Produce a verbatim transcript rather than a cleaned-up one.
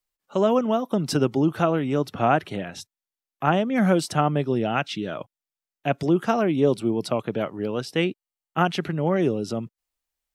Hello and welcome to the Blue Collar Yields podcast. I am your host, Tom Migliaccio. At Blue Collar Yields, we will talk about real estate, entrepreneurialism,